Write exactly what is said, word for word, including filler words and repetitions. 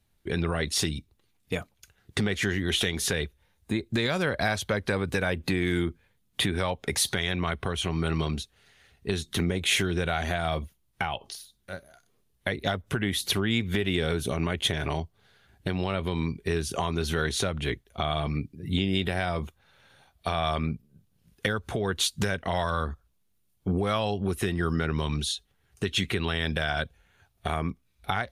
in the right seat. Yeah. To make sure you're staying safe. The, the other aspect of it that I do to help expand my personal minimums is to make sure that I have outs. Uh, I, I've produced three videos on my channel, and one of them is on this very subject. Um, you need to have um, airports that are well within your minimums that you can land at. Um, I,